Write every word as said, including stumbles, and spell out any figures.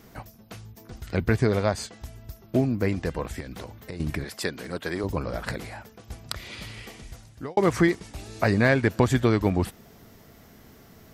No. El precio del gas, un veinte por ciento, e increciendo, y no te digo con lo de Argelia. Luego me fui a llenar el depósito de combustible